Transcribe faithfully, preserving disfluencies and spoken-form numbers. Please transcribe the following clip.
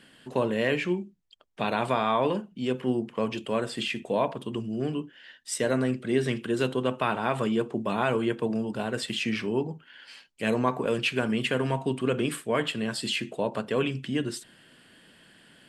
No colégio, parava a aula, ia pro, pro auditório assistir Copa, todo mundo. Se era na empresa, a empresa toda parava, ia pro bar ou ia pra algum lugar assistir jogo. Era uma, cu- antigamente era uma cultura bem forte, né? Assistir Copa, até Olimpíadas.